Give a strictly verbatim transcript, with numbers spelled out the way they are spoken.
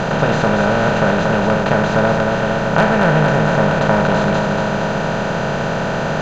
play some of that. I'll try using a webcam setup. I've been having some